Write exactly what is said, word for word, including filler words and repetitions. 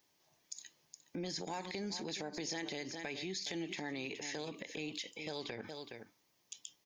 Miz Watkins was represented by Houston attorney Philip H. Hilder.